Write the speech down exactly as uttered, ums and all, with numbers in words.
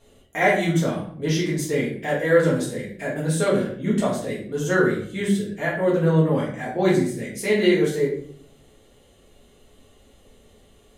At Utah, Michigan State, at Arizona State, at Minnesota, Utah State, Missouri, Houston, at Northern Illinois, at Boise State, San Diego State,